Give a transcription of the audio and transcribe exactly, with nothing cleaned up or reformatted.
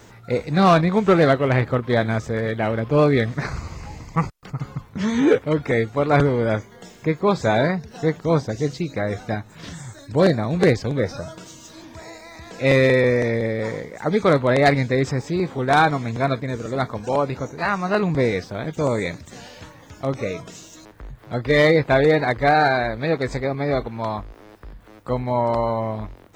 Eh, no, ningún problema con las escorpianas, eh, Laura, todo bien. Ok, por las dudas. Qué cosa, ¿eh? Qué cosa, qué chica esta. Bueno, un beso, un beso. Eh, a mí cuando por ahí alguien te dice, sí, fulano, mengano tiene problemas con vos, dijo, ah, mandale un beso, ¿eh? Todo bien. Ok. Ok, está bien. Acá medio que se quedó medio como... Como...